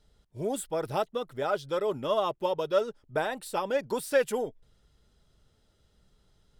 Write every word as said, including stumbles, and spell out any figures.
હું સ્પર્ધાત્મક વ્યાજ દરો ન આપવા બદલ બેંક સામે ગુસ્સે છું.